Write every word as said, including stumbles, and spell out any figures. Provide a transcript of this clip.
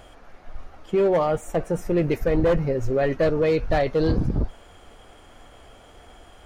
Cuevas successfully defended his welterweight title.